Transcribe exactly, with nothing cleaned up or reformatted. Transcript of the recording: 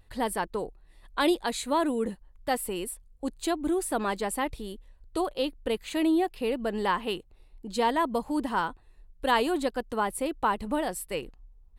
ओळखला जातो आणि अश्वारूढ तसेच उच्चभ्रू समाजासाठी तो एक प्रेक्षणीय खेळ बनला आहे, ज्याला बहुधा प्रायोजकत्वाचे पाठबळ असते.